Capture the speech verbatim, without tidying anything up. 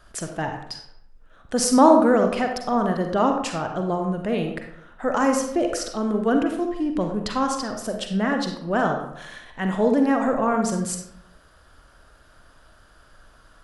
It's a fact. The small girl kept on at a dog trot along the bank, her eyes fixed on the wonderful people who tossed out such magic wealth, and holding out her arms and